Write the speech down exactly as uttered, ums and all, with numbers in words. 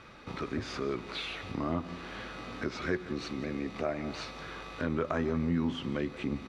research. No? As happens many times, and I amuse making